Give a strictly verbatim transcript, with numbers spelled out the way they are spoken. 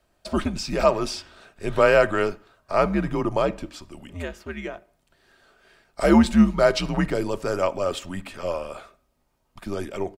aspirin, Cialis, and Viagra, I'm going to go to my tips of the week. Yes, what do you got? I always do match of the week. I left that out last week uh, because I, I don't